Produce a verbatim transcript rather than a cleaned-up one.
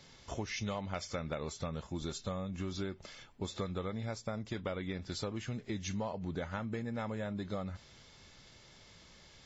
خوشنام هستند در استان خوزستان، جزء استاندارانی هستند که برای انتصابشون اجماع بوده هم بین نمایندگان